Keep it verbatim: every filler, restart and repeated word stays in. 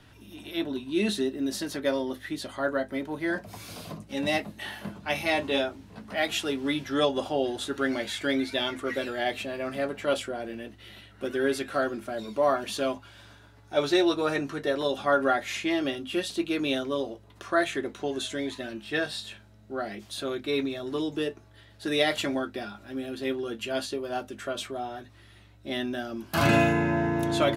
able to use it in the sense I've got a little piece of hard rock maple here, and that I had to actually re-drill the holes to bring my strings down for a better action. I don't have a truss rod in it, but there is a carbon fiber bar, so I was able to go ahead and put that little hard rock shim in just to give me a little pressure to pull the strings down just right. So it gave me a little bit, so the action worked out. I mean, I was able to adjust it without the truss rod, and um, so I